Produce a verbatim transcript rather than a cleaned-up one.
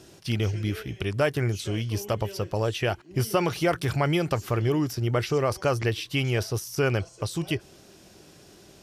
Тиля, убив и предательницу, и гестаповца-палача. Из самых ярких моментов формируется небольшой рассказ для чтения со сцены. По сути,